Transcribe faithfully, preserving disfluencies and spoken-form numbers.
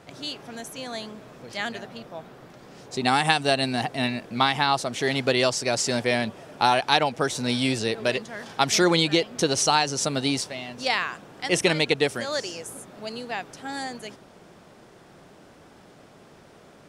Heat from the ceiling Push down to the people. See, now I have that in the in my house. I'm sure anybody else has got a ceiling fan. I, I don't personally use it, but it, I'm sure when you get to the size of some of these fans, yeah, and it's going to make a difference. Facilities, when you have tons of